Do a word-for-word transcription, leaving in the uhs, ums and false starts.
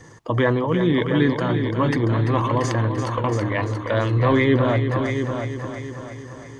طب يعني قول لي قول لي انت دلوقتي بما اننا خلاص يعني بنتخرج، يعني انت ناوي ايه بقى؟